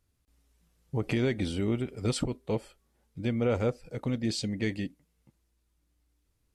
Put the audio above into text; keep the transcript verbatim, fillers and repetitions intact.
Wagi d agezzul, d askuṭṭef, limmer ahat ad ken-id-yessemgagi.